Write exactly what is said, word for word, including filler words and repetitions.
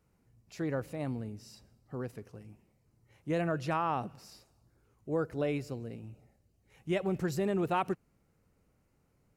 treat our families horrifically. Yet in our jobs, work lazily. Yet when presented with opportunities,